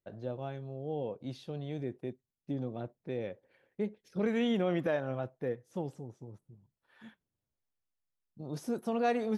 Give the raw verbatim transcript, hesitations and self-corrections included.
じゃがいもを一緒に茹でてっていうのがあって、え、それでいいのみたいなのがあって、そうそうそうそう。薄、その代わり